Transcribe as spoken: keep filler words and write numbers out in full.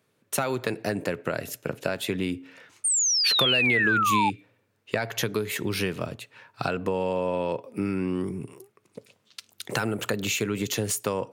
cały ten enterprise, prawda? Czyli szkolenie ludzi, jak czegoś używać. Albo mm, tam na przykład dzisiaj ludzie często